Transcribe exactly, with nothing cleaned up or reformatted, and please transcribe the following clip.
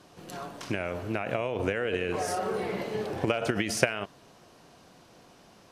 No, not, oh, there it is. Let there be sound.